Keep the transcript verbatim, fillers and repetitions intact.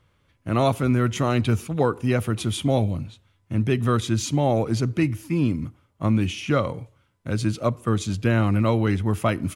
And often they're trying to thwart the efforts of small ones. And big versus small is a big theme on this show, as is up versus down, and always we're fighting